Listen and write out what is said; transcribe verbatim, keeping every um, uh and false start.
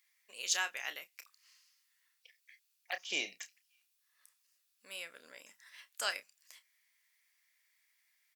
إيجابي عليك. أكيد مية بالمية. طيب